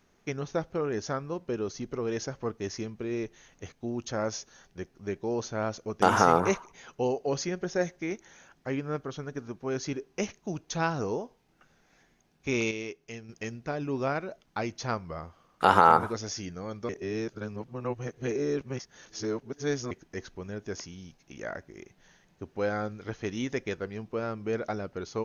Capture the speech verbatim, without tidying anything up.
que no estás progresando, pero sí progresas porque siempre escuchas de, de cosas o te dicen, es, Ajá. o, o siempre sabes que hay una persona que te puede decir, he escuchado que en, en tal lugar hay chamba. Una Ajá. cosa así, ¿no? Entonces, eh, no, bueno, me- me- me- se- veces ex- exponerte así, y ya, que, que puedan referirte, que también puedan ver a la persona